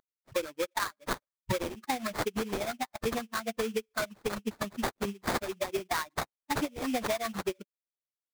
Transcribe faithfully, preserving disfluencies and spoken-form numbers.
por obviedade. Porém, com uma semelhança apresentada pelo deputado Felipe Francisco de Solidariedade. A demanda era